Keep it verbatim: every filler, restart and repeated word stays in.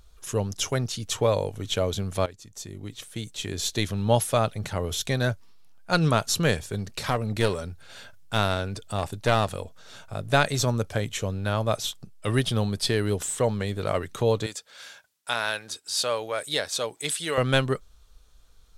from twenty twelve, which I was invited to, which features Stephen Moffat and Carol Skinner and Matt Smith and Karen Gillan and Arthur Darvill. Uh, that is on the Patreon now. That's original material from me that I recorded. And so, uh, yeah, so if you're a member